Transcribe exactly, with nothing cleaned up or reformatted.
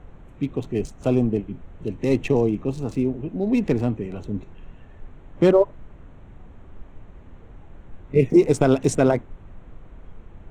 picos que salen del, del techo y cosas así, muy, muy interesante el asunto. Pero eh, sí, está la, está la,